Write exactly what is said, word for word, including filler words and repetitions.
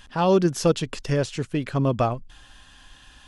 How did such a catastrophe come about?